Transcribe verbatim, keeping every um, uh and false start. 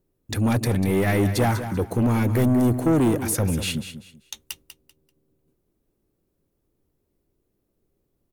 tumatir ne ya yi ja da kuma ganye kore a saman shi.